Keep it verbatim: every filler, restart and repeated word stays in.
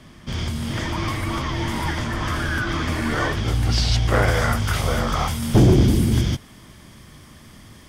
None of despair, Clara.